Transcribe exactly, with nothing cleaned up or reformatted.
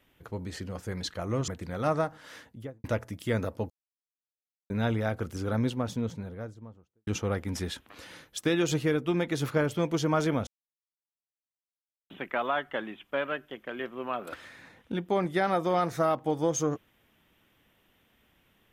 εκπομπής είναι ο Θέμης Καλός με την Ελλάδα για την τακτική ανταπόκριση. Στην άλλη άκρη της γραμμής μας είναι ο συνεργάτης μας, ο Στέλιος Ορακιντσής. Στέλιο, σε χαιρετούμε και σε ευχαριστούμε που είσαι μαζί μας. Σε καλά, καλησπέρα και καλή εβδομάδα. Λοιπόν, για να δω αν θα αποδώσω